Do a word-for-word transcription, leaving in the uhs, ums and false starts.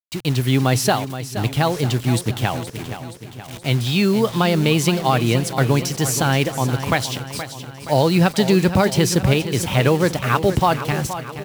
to interview myself. Mikkel interviews Mikkel. And you, my amazing audience, are going to decide on the questions. All you have to do to participate is head over to Apple Podcasts,